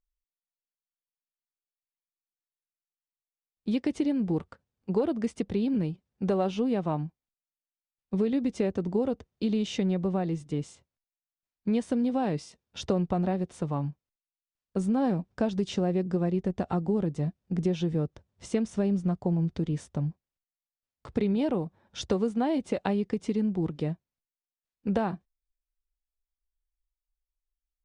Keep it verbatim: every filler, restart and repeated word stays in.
Екатеринбург. Город гостеприимный, доложу я вам. Вы любите этот город или еще не бывали здесь? Не сомневаюсь, что он понравится вам. Знаю, каждый человек говорит это о городе, где живет, всем своим знакомым туристам. К примеру, что вы знаете о Екатеринбурге? Да.